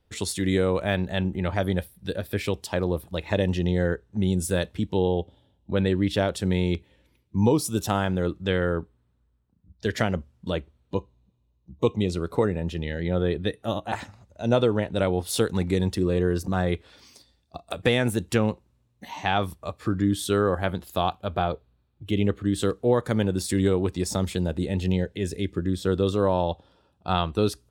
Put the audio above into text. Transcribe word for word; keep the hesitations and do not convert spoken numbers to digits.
Studio, and and you know having a, the official title of like head engineer means that people, when they reach out to me, most of the time they're they're they're trying to like book book me as a recording engineer. You know, they, they uh, another rant that I will certainly get into later is my uh, bands that don't have a producer or haven't thought about getting a producer or come into the studio with the assumption that the engineer is a producer. Those are all um, those